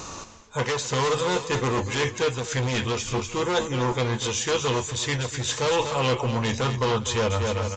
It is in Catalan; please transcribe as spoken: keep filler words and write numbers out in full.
Aquesta ordre té per objecte definir l'estructura i l'organització de l'Oficina Fiscal a la Comunitat Valenciana.